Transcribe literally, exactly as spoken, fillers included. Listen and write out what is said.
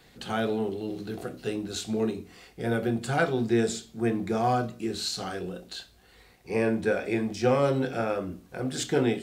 Title a little different thing this morning, and I've entitled this "When God is Silent." And uh, in John, um, I'm just going to